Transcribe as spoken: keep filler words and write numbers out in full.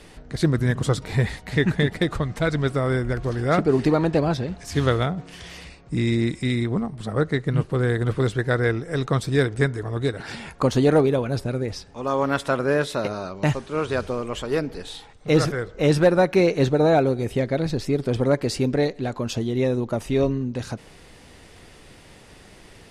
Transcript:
que siempre tiene cosas que, que, que, que contar, siempre está de, de actualidad. Sí, pero últimamente más, ¿eh? Sí, verdad. Y, y bueno, pues a ver qué, qué nos puede qué nos puede explicar el, el conseller Vicente, cuando quiera. Conseller Rovira, buenas tardes. Hola, buenas tardes a vosotros y a todos los oyentes. Es, es verdad que es verdad lo que decía Carles, es cierto, es verdad que siempre la Consellería de Educación deja